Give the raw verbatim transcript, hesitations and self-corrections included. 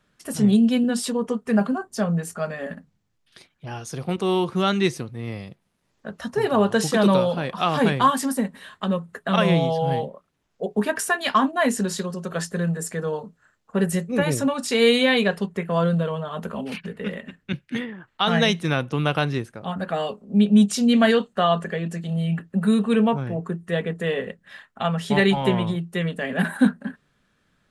私たちはい。人間の仕事ってなくなっちゃうんですかね。いやー、それ本当不安ですよね。なん例えば私、か僕とか、はあの、い、あ、はい、はい。あ、すいません。あの、ああ、いや、いいです。はい。の、お、お客さんに案内する仕事とかしてるんですけど、これ絶対そほうほう。のうち エーアイ が取って変わるんだろうなとか思ってて。案内ってはい。いうのはどんな感じですか？あ、なんか、み、道に迷ったとかいうときに、Google マップをはい。送ってあげて、あの、あ左行って右あ。行ってみたいな。